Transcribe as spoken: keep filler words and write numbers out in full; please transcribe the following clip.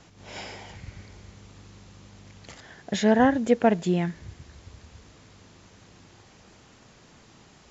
жерар депардье